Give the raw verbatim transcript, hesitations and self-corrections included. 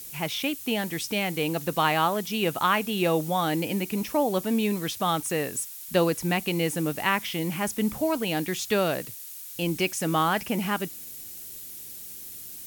has shaped the understanding of the biology of I D O one in the control of immune responses, though its mechanism of action has been poorly understood. Indiximod can have a